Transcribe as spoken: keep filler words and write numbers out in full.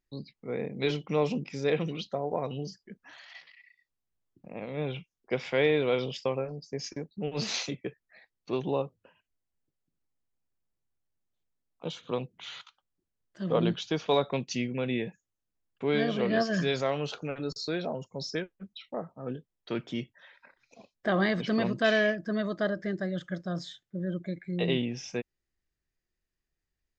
Tipo, é, mesmo que nós não quisermos, está lá a música. É mesmo. Cafés, vais a restaurantes, tem sempre música. De todo lado. Mas pronto. Tá Olha, bom. gostei de falar contigo, Maria. Ah, Pois, olha, se obrigada. quiseres dar umas recomendações, há uns concertos, pá, olha, estou aqui. Está bem, eu Mas também vou pronto, estar, a- também vou estar atenta aí aos cartazes para ver o que é é que. isso. É